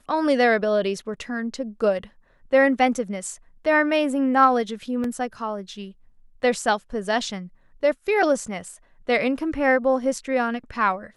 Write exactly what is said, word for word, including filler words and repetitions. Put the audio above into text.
Only their abilities were turned to good. Their inventiveness, their amazing knowledge of human psychology, their self-possession, their fearlessness, their incomparable histrionic power.